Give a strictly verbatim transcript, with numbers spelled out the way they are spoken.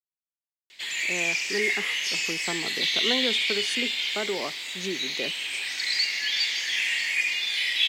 Eh, men ah, jag får ju samarbeta. Men just för att slippa då ljudet.